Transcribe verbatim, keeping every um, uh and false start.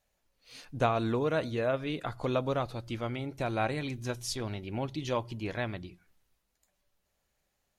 Da allora Järvi ha collaborato attivamente alla realizzazione di molti giochi di Remedy.